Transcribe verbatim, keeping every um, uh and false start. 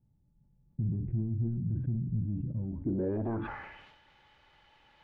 In der Kirche befinden sich auch Gemälde